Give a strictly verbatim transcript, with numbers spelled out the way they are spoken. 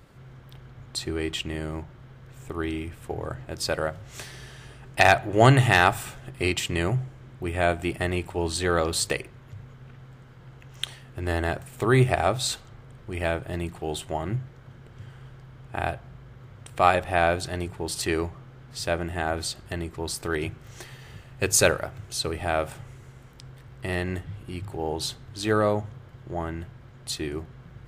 two H nu, three, four, et cetera. At one half H nu, we have the n equals zero state. And then at three halves, we have n equals one. At five halves, n equals two. seven halves, n equals three, et cetera. So we have n equals zero, one, two,